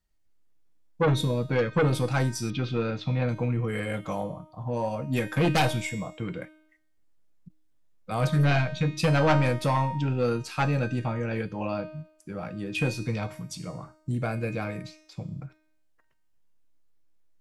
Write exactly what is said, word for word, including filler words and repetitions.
或者说对，或者说它一直就是充电的功率会越来越高嘛，然后也可以带出去嘛，对不对？然后现在现现在外面装就是插电的地方越来越多了，对吧？也确实更加普及了嘛，一般在家里充的。